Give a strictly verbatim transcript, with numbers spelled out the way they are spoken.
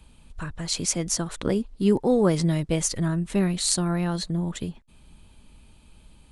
"Papa," she said softly, "you always know best, and I'm very sorry I was naughty."